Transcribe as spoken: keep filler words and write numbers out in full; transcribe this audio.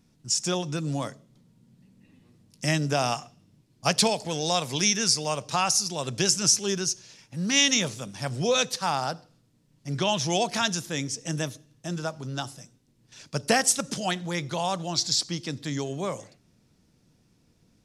And still it didn't work. And uh, I talk with a lot of leaders, a lot of pastors, a lot of business leaders, and many of them have worked hard and gone through all kinds of things, and they've ended up with nothing. But that's the point where God wants to speak into your world.